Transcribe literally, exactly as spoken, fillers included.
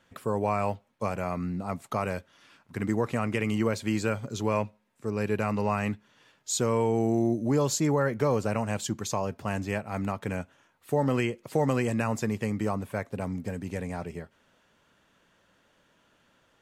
for a while, but um, I've got a, I'm going to be working on getting a U S visa as well for later down the line. So we'll see where it goes. I don't have super solid plans yet. I'm not going to formally formally announce anything beyond the fact that I'm going to be getting out of here.